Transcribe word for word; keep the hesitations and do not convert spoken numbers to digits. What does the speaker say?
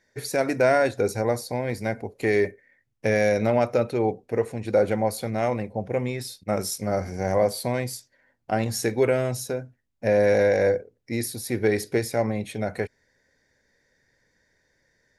superficialidade das relações, né? Porque é, não há tanto profundidade emocional nem compromisso nas, nas relações, a insegurança, é, isso se vê especialmente na